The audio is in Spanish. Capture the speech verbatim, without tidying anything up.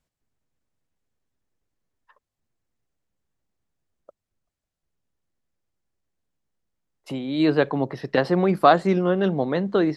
Sí, o sea, como que se te hace muy fácil, ¿no? En el momento dices,